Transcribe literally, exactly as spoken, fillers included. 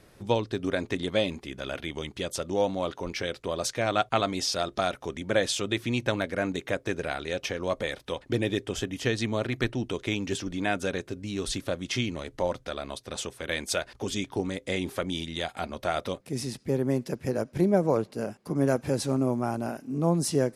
volte durante gli eventi, dall'arrivo in Piazza Duomo al concerto alla Scala alla messa al Parco di Bresso, definita una grande cattedrale a cielo aperto. Benedetto sedicesimo ha ripetuto che in Gesù di Nazaret Dio si fa vicino e porta la nostra sofferenza, così come è in famiglia, ha notato. Che si sperimenta per la prima volta come la persona umana non sia